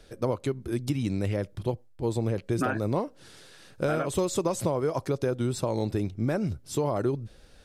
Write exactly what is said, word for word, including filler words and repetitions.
Da var ikke grinene helt på topp og sånn helt i stand ennå. Uh, så, så da snar vi jo akkurat det du sa noen ting. Men så er det jo